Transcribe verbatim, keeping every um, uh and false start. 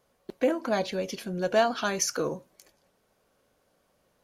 Bill graduated from LaBelle High School.